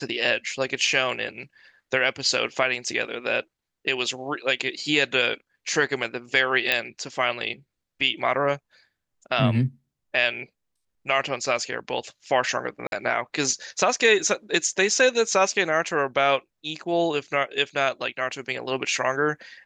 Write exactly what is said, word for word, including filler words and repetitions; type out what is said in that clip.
to the edge. Like it's shown in their episode fighting together that it was re like it, he had to trick him at the very end to finally beat Madara. Um, mm-hmm. And Naruto and Sasuke are both far stronger than that now because Sasuke, it's they say that Sasuke and Naruto are about equal, if not if not like Naruto being a little bit stronger.